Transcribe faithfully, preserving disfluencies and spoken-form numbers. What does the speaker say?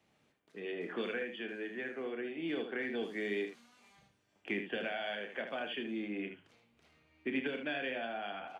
eh, correggere degli errori. Io credo che, che sarà capace di, di ritornare a,